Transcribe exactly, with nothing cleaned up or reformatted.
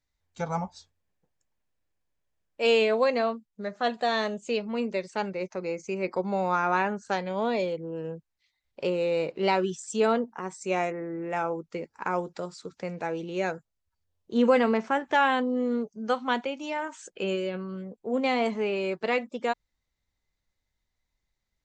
¿Qué ramas? Eh, bueno, me faltan, sí, es muy interesante esto que decís de cómo avanza, ¿no? El, eh, la visión hacia el- la aute- autosustentabilidad. Y bueno, me faltan dos materias. Em, una es de práctica